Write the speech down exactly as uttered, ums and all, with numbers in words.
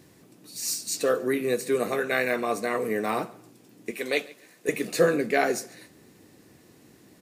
start reading it's doing one hundred ninety-nine miles an hour when you're not. It can make, they can turn the guys